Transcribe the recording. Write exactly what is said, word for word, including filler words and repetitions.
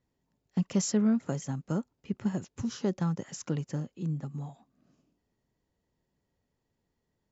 And Cameron, for example, people have pushed her down the escalator in the mall.